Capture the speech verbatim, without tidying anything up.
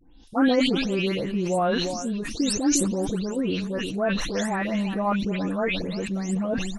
Uneducated as he was, he was too sensible to believe that Webster had any God-given right to his manhood.